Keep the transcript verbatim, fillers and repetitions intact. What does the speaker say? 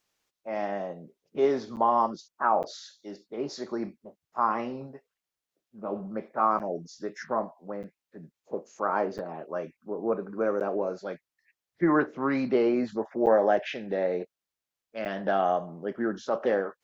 and his mom's house is basically behind the McDonald's that Trump went to put fries at, like what, what whatever that was, like two or three days before election day. And um, like we were just up there